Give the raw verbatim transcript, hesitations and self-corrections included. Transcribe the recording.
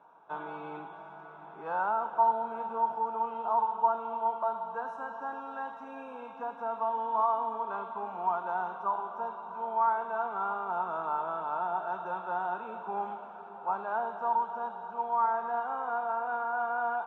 آمين. يا قوم ادخلوا الأرض المقدسة التي كتب الله لكم ولا ترتدوا على أدباركم ولا ترتدوا على